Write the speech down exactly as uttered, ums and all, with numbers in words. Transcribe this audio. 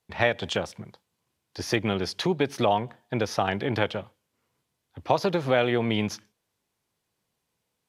head adjustment. The signal is two bits long and a signed integer. A positive value means